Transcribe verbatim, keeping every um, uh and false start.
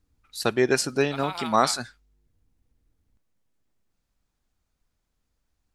Sabia dessa daí não, que massa.